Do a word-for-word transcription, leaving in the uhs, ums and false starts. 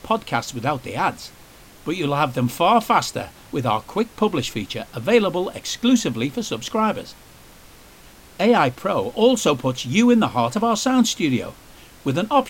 podcasts without the ads, but you'll have them far faster with our Quick Publish feature available exclusively for subscribers. A I Pro also puts you in the heart of our sound studio with an option